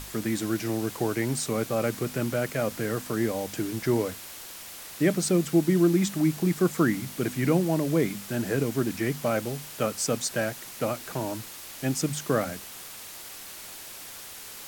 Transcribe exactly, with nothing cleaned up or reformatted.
for these original recordings, so I thought I'd put them back out there for you all to enjoy. The episodes will be released weekly for free, but if you don't want to wait, then head over to jake bible dot substack dot com and subscribe.